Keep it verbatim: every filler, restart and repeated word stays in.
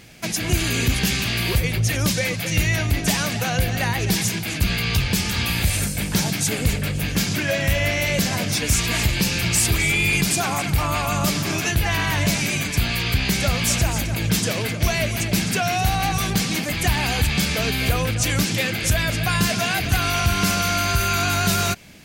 Don't you get trapped by the